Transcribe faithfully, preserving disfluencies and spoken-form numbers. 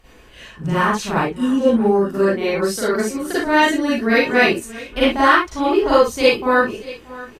That's right, even more good neighbor service with surprisingly great rates. In fact, Tony Pope State Farm